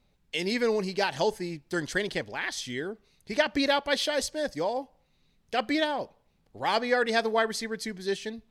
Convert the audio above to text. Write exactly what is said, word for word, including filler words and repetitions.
And even when he got healthy during training camp last year, he got beat out by Shi Smith, y'all. Got beat out. Robbie already had the wide receiver two position.